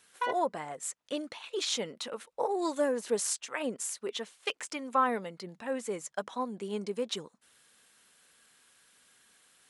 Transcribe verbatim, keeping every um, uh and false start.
Forebears, impatient of all those restraints which a fixed environment imposes upon the individual.